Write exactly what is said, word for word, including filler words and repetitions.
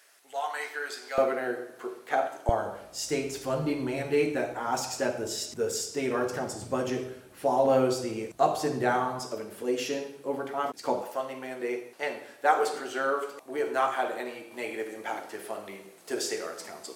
Lawmakers and governor kept our state's funding mandate that asks that the, the State Arts Council's budget follows the ups and downs of inflation over time. It's called the funding mandate, and that was preserved. We have not had any negative impact to funding to the State Arts Council.